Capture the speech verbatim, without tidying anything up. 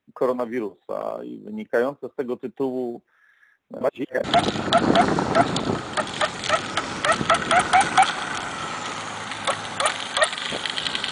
koronawirusa i wynikające z tego tytułu